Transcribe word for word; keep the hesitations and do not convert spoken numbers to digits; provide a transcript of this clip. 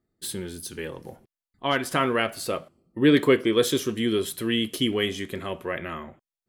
as soon as it's available. All right, it's time to wrap this up. Really quickly, let's just review those three key ways you can help right now.